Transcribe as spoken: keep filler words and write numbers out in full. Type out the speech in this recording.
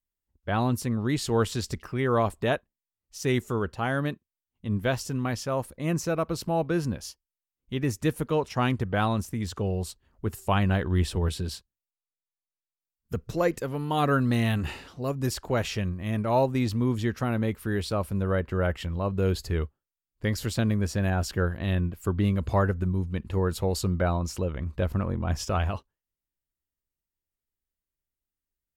balancing resources to clear off debt, save for retirement, invest in myself, and set up a small business. It is difficult trying to balance these goals with finite resources. The plight of a modern man. Love this question, and all these moves you're trying to make for yourself in the right direction. Love those too. Thanks for sending this in, Asker, and for being a part of the movement towards wholesome, balanced living. Definitely my style.